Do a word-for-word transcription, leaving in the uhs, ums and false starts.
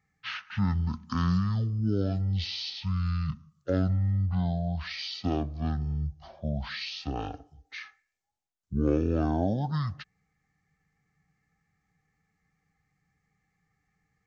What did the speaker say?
Can A one C under seven percent? Well, I already